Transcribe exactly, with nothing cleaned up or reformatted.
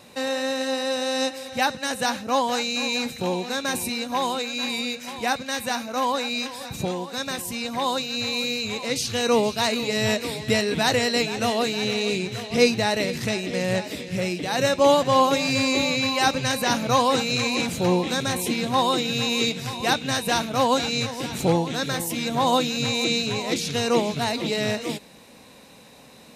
یبن زهرایی فوق مسیحایی، یبن زهرایی فوق مسیحایی، عشق رقیه دلبر لیلایی، حیدر خیمه حیدر بابایی، یبن زهرایی فوق مسیحایی، یبن زهرایی فوق مسیحایی، عشق رقیه